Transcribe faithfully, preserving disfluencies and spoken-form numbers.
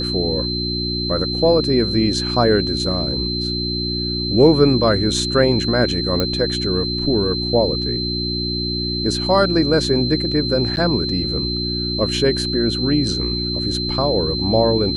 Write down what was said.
for by the quality of these higher designs, woven by his strange magic on a texture of poorer quality, is hardly less indicative than Hamlet even of Shakespeare's reason, of his power of moral intelligence.